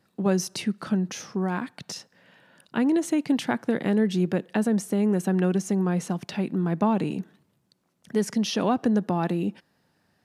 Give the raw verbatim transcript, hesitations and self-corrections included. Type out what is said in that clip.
was to contract. I'm going to say contract their energy, but as I'm saying this, I'm noticing myself tighten my body. This can show up in the body